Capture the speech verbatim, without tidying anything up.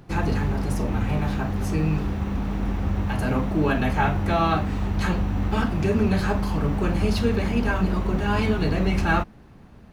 ภาพจากทางเราจะส่งมาให้นะครับซึ่งอาจจะรบกวนนะครับก็ทางอีกเรื่องหนึ่งนะครับขอรบกวนให้ช่วยไปให้ดาวใน Agoda ให้เราหน่อยได้ไหมครับ